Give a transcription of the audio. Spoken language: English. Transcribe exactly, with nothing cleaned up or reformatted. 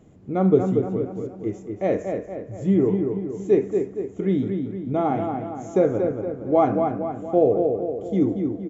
Number sequence is S zero six three nine seven one four Q.